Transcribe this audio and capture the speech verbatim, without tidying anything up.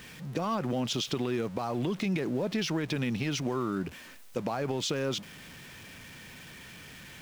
God wants us to live by looking at what is written in His Word. The Bible says,